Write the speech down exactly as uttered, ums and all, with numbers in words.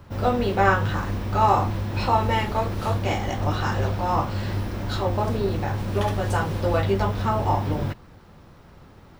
ก็มีบ้างค่ะก็พ่อแม่ก็ก็แก่แล้วอะค่ะแล้วก็เขาก็มีแบบโรคประจำตัวที่ต้องเข้าออกโรง